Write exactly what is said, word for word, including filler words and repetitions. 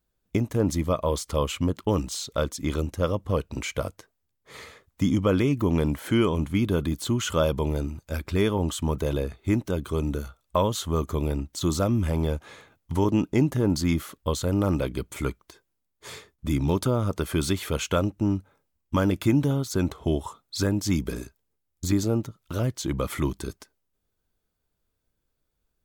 intensiver Austausch mit uns als ihren Therapeuten statt. Die Überlegungen für und wider die Zuschreibungen, Erklärungsmodelle, Hintergründe, Auswirkungen, Zusammenhänge wurden intensiv auseinandergepflückt. Die Mutter hatte für sich verstanden, meine Kinder sind hochsensibel, sie sind reizüberflutet.